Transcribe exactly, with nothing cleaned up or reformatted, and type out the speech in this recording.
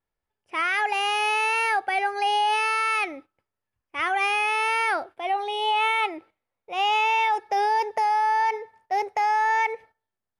เช้าแล้วไปโรงเรียนเช้าแล้วไปโรงเรียนเร็วตื่นตื่นตื่นตื่น